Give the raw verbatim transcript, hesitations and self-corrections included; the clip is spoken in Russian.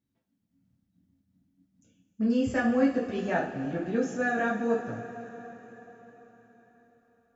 Мне и самой это приятно, люблю свою работу.